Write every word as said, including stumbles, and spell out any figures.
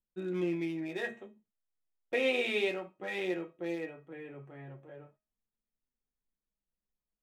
mi, mi, mi de esto. Pero, pero, pero, pero, pero, pero.